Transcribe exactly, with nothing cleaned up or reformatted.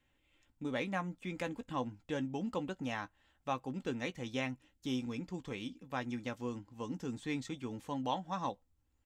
mười bảy năm chuyên canh quýt hồng trên bốn công đất nhà, và cũng từng ấy thời gian, chị Nguyễn Thu Thủy và nhiều nhà vườn vẫn thường xuyên sử dụng phân bón hóa học.